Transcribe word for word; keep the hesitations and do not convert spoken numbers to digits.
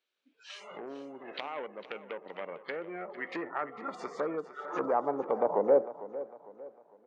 ونتعاون نقيم دكتور مرة ثانية ويتيح عند نفس السيد اللي عملنا تدخلات